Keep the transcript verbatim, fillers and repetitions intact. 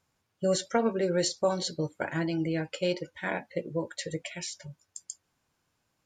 He was probably responsible for adding the arcaded parapet walk to the castle.